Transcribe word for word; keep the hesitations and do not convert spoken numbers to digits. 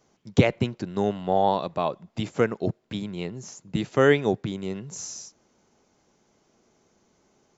getting to know more about different opinions differing opinions